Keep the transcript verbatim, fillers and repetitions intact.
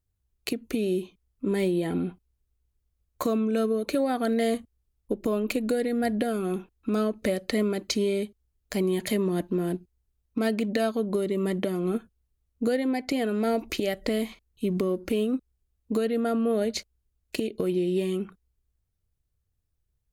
ki pii ma iyamo. Kom lobo ki wokone opong ki godi madongo ma opete ma tye ka nyike motmot ma gidoko godi madongo, godi matino ma opyete i bor piny, godi mamoc ki oyeyeng.